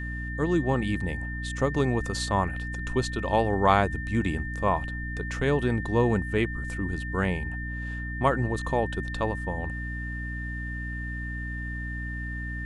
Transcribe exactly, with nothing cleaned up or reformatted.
Early one evening, struggling with a sonnet that twisted all awry the beauty and thought that trailed in glow and vapor through his brain, Martin was called to the telephone.